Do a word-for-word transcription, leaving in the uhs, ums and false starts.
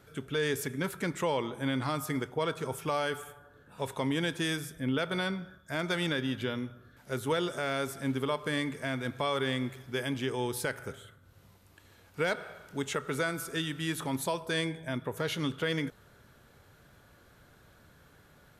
to play a significant role in enhancing the quality of life of communities in Lebanon and the MENA region, as well as in developing and empowering the N G O sector. R E P, which represents A U B's consulting and professional training